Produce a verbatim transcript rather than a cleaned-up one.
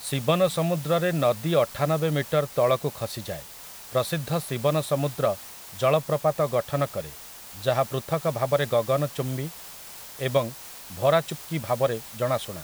ଶିବନସମୁଦ୍ରରେ ନଦୀ ଅଠାନବେ ମିଟର ତଳକୁ ଖସିଯାଏ । ପ୍ରସିଦ୍ଧ ଶିବନସମୁଦ୍ର ଜଳପ୍ରପାତ ଗଠନ କରେ, ଯାହା ପୃଥକ ଭାବରେ ଗଗନଚୁମ୍ବୀ ଏବଂ ଭରାଚୁକ୍କି ଭାବରେ ଜଣାଶୁଣା ।